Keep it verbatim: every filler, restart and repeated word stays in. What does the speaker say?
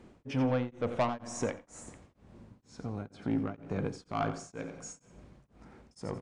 originally the five sixths. So let's rewrite that as five sixths. So